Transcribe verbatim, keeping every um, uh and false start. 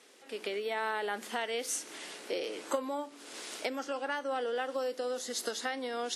que quería lanzar es eh, cómo hemos logrado a lo largo de todos estos años